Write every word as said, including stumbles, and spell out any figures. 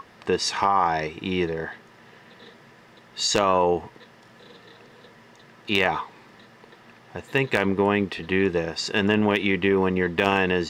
this high either. So yeah, I think I'm going to do this. And then what you do when you're done is